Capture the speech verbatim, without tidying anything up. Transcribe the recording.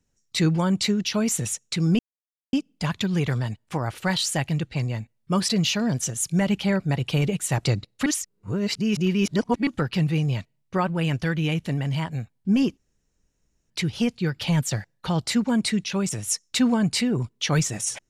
two one two Choices to meet Doctor Lederman for a fresh second opinion. Most insurances, Medicare, Medicaid accepted. Super convenient. Broadway and thirty-eighth in Manhattan. Meet to hit your cancer. Call two one two Choices. two one two Choices.